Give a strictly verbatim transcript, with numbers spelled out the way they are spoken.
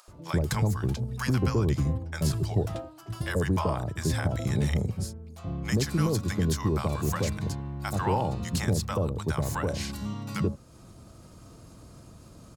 like comfort, breathability, and support. Every bod is happy in Hanes. Nature knows a thing or two about refreshment. After all, you can't spell it without fresh. The